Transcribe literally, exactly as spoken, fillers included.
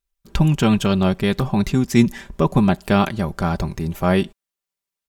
通脹在內嘅多項挑戰，包括物價、油價同電費。